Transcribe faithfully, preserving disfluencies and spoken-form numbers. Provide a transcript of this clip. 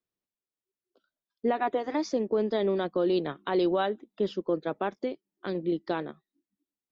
La catedral se encuentra en una colina, al igual que su contraparte anglicana.